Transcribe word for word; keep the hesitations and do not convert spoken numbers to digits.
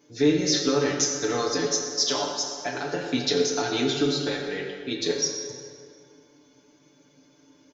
Various florets, rosettes, stops, and other features are used to separate features.